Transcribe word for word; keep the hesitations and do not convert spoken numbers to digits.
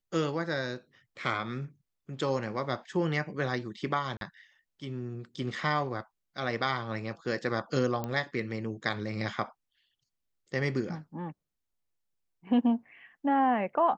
เออว่าจะถามคุณโจหน่อยว่าแบบช่วงเนี้ยเวลาอยู่ที่บ้านอ่ะกินกินข้าวแบบอะไรบ้างอะไรเงี้ยเผื่อจะแบบเออลองแลกเปลี่ยนเมนูกันอะไรเงี้ยครับได้ไม่เบื่อ อืม ได้ก็